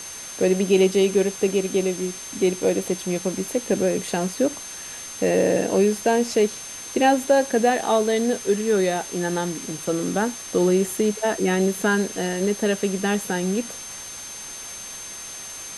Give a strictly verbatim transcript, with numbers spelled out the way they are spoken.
Böyle bir geleceği görüp de geri gelebil gelip öyle seçim yapabilsek de böyle bir şans yok. Ee, o yüzden şey biraz da kader ağlarını örüyor ya inanan bir insanım ben. Dolayısıyla yani sen e, ne tarafa gidersen git